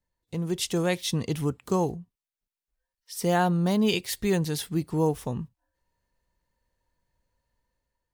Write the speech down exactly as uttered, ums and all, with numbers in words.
in which direction it would go. There are many experiences we grow from.